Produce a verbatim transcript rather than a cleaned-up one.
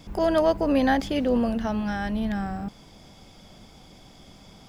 กูนึกว่ากูมีหน้าที่ดูมึงทำงานนี่นะ